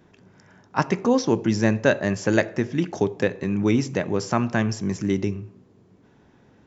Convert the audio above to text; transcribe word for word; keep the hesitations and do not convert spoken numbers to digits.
articles were presented and selectively quoted in ways that were sometimes misleading